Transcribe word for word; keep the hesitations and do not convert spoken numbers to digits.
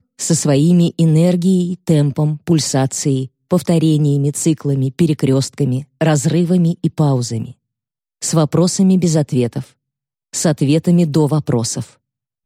со своими энергией, темпом, пульсацией, повторениями, циклами, перекрестками, разрывами и паузами. С вопросами без ответов. С ответами до вопросов.